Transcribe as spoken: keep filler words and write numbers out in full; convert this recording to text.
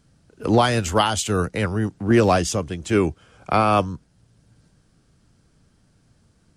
Lions roster and re- realize something too. Um,